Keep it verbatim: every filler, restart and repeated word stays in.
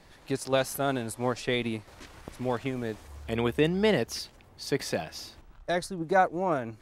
Gets less sun and it's more shady, it's more humid. And within minutes, success. Actually, we got one.